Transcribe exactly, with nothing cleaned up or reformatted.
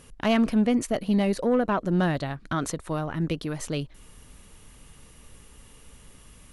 "I am convinced that he knows all about the murder," answered Foyle ambiguously.